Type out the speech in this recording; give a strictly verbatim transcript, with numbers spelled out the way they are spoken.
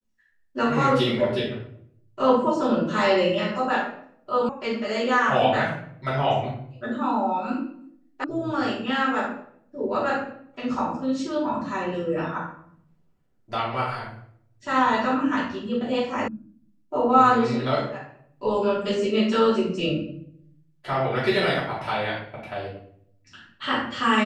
แล้วก็อืมจริงครับจริงเออพวกสมุนไพรอะไรเงี้ยก็แบบเป็นไปได้ยากหอมไหมที่แบบมันหอมมันหอมกุ้งอะไรเงี้ยแบบถือว่าแบบเป็นของขึ้นชื่อของไทยเลยอะค่ะดังมากใช่ก็มาหากินที่ประเทศไทยเพราะอืว่ามรู้สึกแล้วว่าแบบโอ้มันเป็นซิกเนเจอร์จริงครับผมแล้วคิดยังไงกับผัดไทยฮะผัดไทยๆผัดไทย